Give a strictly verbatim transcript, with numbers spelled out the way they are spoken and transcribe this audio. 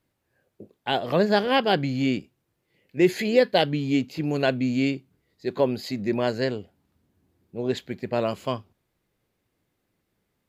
Les Arabes habillés, les fillettes habillées, Timon habillé, c'est comme si demoiselles ne respectaient pas l'enfant.